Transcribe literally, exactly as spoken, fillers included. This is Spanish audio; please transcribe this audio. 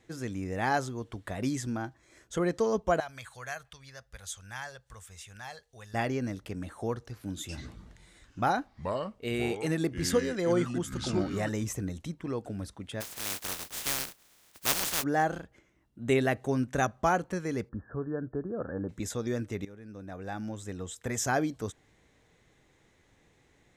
de liderazgo, tu carisma, sobre todo para mejorar tu vida personal, profesional o el área en el que mejor te funcione. ¿Va? ¿Va? Eh, en el episodio eh, de hoy, justo episodio. como ya leíste en el título, como escuchaste en la introducción, vamos a hablar de la contraparte del episodio anterior. El episodio anterior en donde hablamos de los tres hábitos